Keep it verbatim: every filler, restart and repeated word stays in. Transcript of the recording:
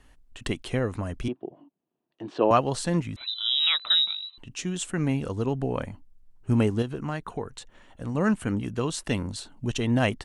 to take care of my people. And so I will send you to choose for me a little boy, who may live at my court, and learn from you those things which a knight